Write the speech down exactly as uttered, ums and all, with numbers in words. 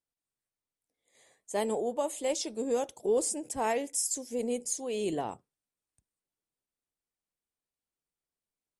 Seine Oberfläche gehört großenteils zu Venezuela.